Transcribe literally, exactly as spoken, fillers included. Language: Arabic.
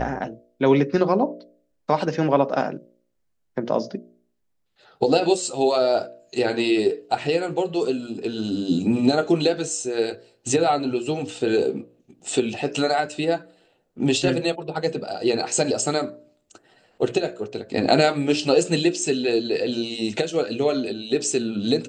اقل. لو الاتنين غلط فواحده فيهم غلط اقل. فهمت قصدي؟ والله بص، هو يعني احيانا برضو ال... ال... ان انا اكون لابس آه، زياده عن اللزوم في في الحته اللي انا قاعد فيها، مش شايف ان مم. هي برضو حاجه تبقى يعني احسن لي. اصل انا قلت لك قلت لك يعني انا مش ناقصني اللبس ال- ال- الكاجوال، اللي هو اللبس اللي انت